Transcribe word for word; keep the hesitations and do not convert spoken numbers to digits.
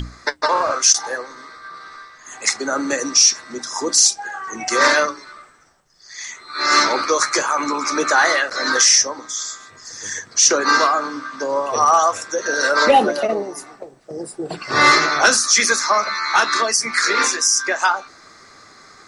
vorstellen. Ich bin ein Mensch mit Chutzpe und Geld. Ich hab doch gehandelt mit Eiern des Schommes. Schön lang da auf der Welt. Als Jesus hat eine große Krise gehabt,